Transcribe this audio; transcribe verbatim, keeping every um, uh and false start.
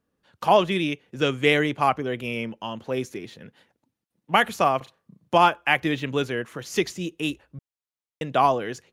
Call of Duty is a very popular game on PlayStation. Microsoft bought Activision Blizzard for sixty-eight billion dollars